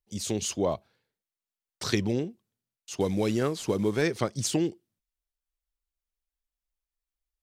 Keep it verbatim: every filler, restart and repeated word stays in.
ils sont soit très bons, soit moyens, soit mauvais. Enfin, ils sont